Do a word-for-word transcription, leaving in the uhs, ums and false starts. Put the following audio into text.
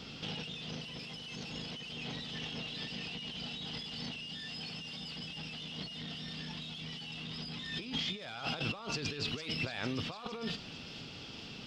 Each year advances this great plan farther and